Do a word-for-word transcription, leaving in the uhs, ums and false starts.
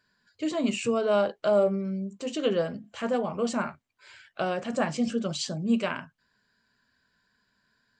就像你说的，嗯，就这个人他在网络上，呃，他展现出一种神秘感，